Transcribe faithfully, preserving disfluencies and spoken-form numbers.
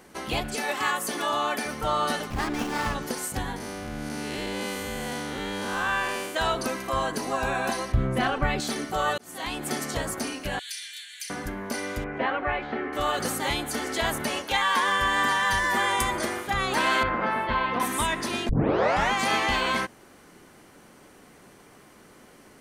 Get your house in order for the coming of the sun. It's over for the world. Celebration for the saints has just begun. Celebration for the saints has just begun. When the saints go marching, marching in.